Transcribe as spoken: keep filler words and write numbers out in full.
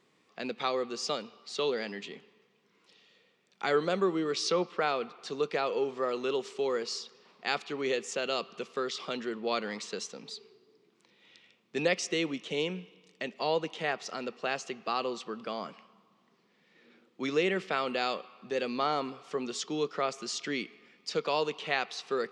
and the power of the sun, solar energy. I remember we were so proud to look out over our little forest after we had set up the first hundred watering systems. The next day we came, and all the caps on the plastic bottles were gone. We later found out that a mom from the school across the street took all the caps for a